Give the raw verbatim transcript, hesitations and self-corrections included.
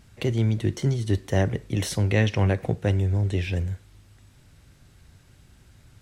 Académie de tennis de table, il s'engage dans l'accompagnement des jeunes.